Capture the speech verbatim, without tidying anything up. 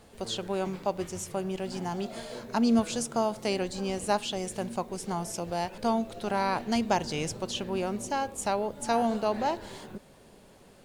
Potrzebują pobyć ze swoimi rodzinami, a mimo wszystko w tej rodzinie zawsze jest ten fokus na osobę, tą, która najbardziej jest potrzebująca całą, całą dobę.